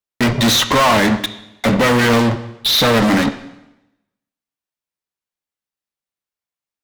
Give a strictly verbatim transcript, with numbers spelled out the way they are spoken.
It described a burial ceremony.